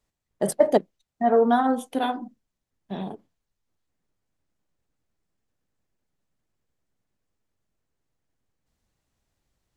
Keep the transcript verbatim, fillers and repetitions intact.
Aspetta, c'era un'altra. Eh,